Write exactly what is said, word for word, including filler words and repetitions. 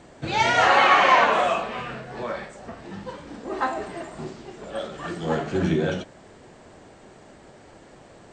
Yes! Boy. More enthusiastic.